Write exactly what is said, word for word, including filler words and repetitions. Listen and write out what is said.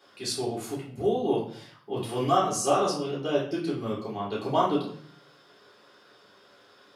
свого футболу, от вона зараз виглядає титульною командою. Командою,